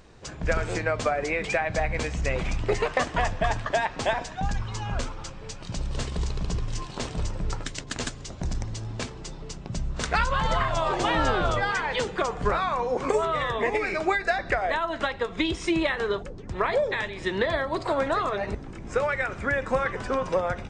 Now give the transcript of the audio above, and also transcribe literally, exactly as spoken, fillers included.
Don't shoot nobody. He'll dive back in the snake. Oh, wow. Where'd you come from? Oh, who, who in the, where'd that guy? That was like a V C out of the right patties in there. What's going on? So I got a three o'clock and two o'clock.